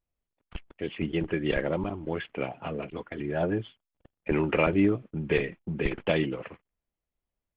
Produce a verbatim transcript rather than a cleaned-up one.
El siguiente diagrama muestra a las localidades en un radio de de Taylor.